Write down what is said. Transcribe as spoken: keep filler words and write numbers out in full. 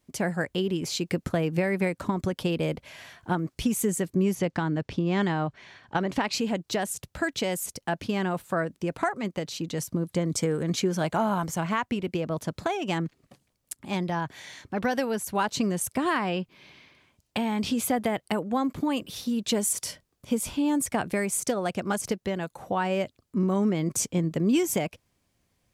to her eighties, she could play very, very complicated um, pieces of music on the piano. Um, in fact, she had just purchased a piano for the apartment that she just moved into. And she was like, oh, I'm so happy to be able to play again. And uh, my brother was watching this guy, and he said that at one point he just, his hands got very still, like it must have been a quiet moment in the music.